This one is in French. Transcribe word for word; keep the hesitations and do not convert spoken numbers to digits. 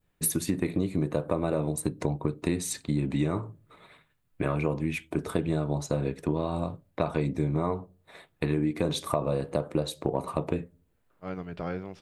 C'est aussi technique, mais t'as pas mal avancé de ton côté, ce qui est bien. Mais aujourd'hui, je peux très bien avancer avec toi. Pareil demain. Et le week-end, je travaille à ta place pour rattraper. Ouais, non, mais t'as raison.